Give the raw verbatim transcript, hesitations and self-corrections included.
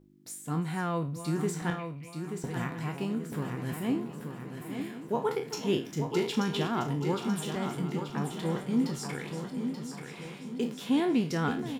somehow do this kind of do this backpacking for a living? What would it take to ditch my job and work instead in the outdoor industry? It can be done.